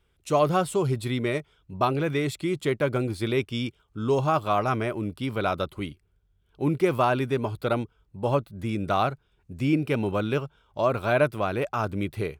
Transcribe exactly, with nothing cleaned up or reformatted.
چودہ سو ہجری میں بنگلہ دیش کی چیٹاگنگ ضلع کی لوہاغاڑا میں ان کی ولادت ہوئی ان کے والد محترم بہت دیندار ، دین کے مبلغ اور غیرت والے آدمی تھے.